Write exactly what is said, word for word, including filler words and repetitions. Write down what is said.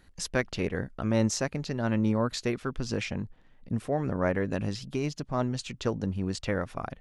A spectator, a man second to none in New York State for position, informed the writer that as he gazed upon Mister Tilden he was terrified.